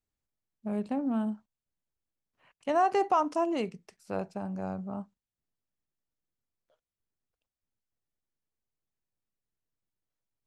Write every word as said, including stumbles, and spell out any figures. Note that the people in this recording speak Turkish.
Öyle mi? Genelde hep Antalya'ya gittik zaten galiba.